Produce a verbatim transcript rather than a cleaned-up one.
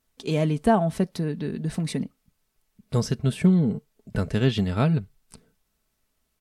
et à l'État en fait de, de fonctionner. Dans cette notion d'intérêt général,